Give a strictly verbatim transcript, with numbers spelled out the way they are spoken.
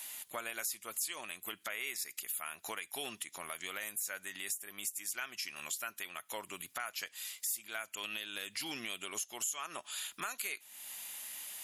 qual è la situazione in quel paese che fa ancora i conti con la violenza degli estremisti islamici nonostante un accordo di pace siglato nel giugno dello scorso anno, ma anche